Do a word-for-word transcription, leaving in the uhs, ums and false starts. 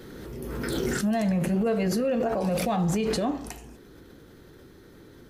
Naona imevrugwa vizuri mpaka umekuwa mzito.